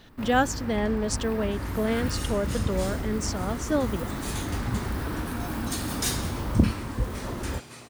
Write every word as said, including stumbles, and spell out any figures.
Just then Mister Waite glanced toward the door and saw Sylvia.